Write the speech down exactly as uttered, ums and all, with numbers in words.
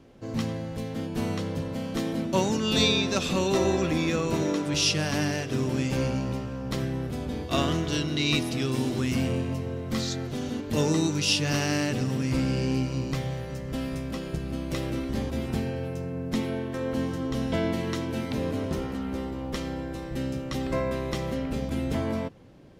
Only the holy overshadowing underneath your wings, overshadowing.